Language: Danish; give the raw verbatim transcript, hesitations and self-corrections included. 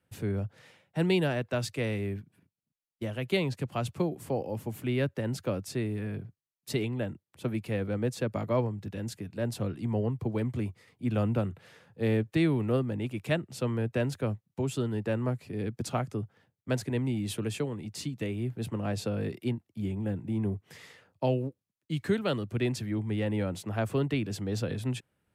føre. Han mener, at der skal, ja, regeringen skal presse på for at få flere danskere til, til England, så vi kan være med til at bakke op om det danske landshold i morgen på Wembley i London. Det er jo noget, man ikke kan som dansker bosiddende i Danmark betragtet. Man skal nemlig i isolation i ti dage, hvis man rejser ind i England lige nu. Og i kølvandet på det interview med Jan E. Jørgensen har jeg fået en del sms'er. Jeg synes,